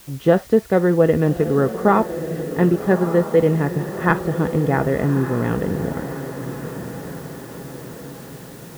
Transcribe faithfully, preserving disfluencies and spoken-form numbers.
just discovered what it meant to grow crops, and because of this, they didn't have to, have to hunt and gather and move around anymore.